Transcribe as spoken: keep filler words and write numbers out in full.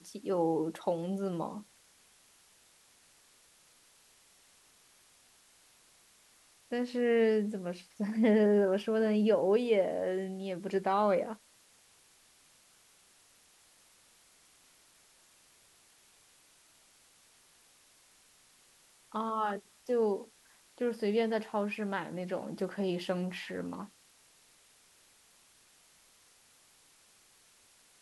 有虫子吗？但是怎么说怎么说呢？有也你也不知道呀。啊，就就是随便在超市买那种就可以生吃吗？